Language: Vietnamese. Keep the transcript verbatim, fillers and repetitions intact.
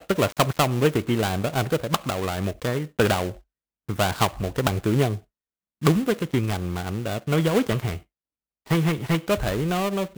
tức là song song với việc đi làm đó, anh có thể bắt đầu lại một cái từ đầu và học một cái bằng cử nhân đúng với cái chuyên ngành mà anh đã nói dối chẳng hạn. Hay hay hay có thể nó nó